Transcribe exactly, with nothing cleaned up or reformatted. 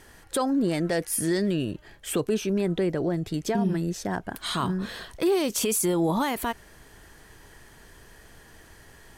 中年的子女所必须面对的问题，教我们一下吧。嗯、好，因为其实我后来发